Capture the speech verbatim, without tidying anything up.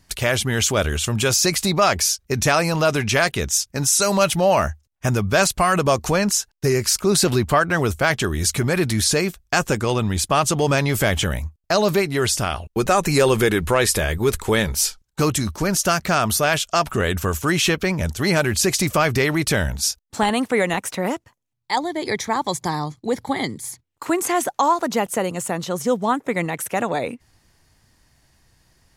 cashmere sweaters from just sixty bucks, Italian leather jackets, and so much more. And the best part about Quince, they exclusively partner with factories committed to safe, ethical, and responsible manufacturing. Elevate your style without the elevated price tag with Quince. Go to quince.com slash upgrade for free shipping and three sixty-five day returns. Planning for your next trip? Elevate your travel style with Quince. Quince has all the jet-setting essentials you'll want for your next getaway,